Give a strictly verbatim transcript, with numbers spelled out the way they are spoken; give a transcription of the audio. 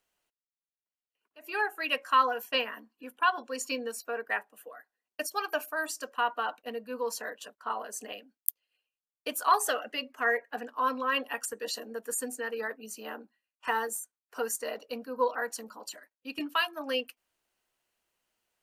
If you are free to call a fan, you've probably seen this photograph before. It's one of the first to pop up in a Google search of Kala's name. It's also a big part of an online exhibition that the Cincinnati Art Museum has posted in Google Arts and Culture. You can find the link